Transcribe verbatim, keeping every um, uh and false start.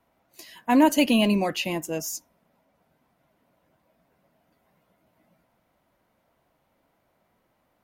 I'm not taking any more chances.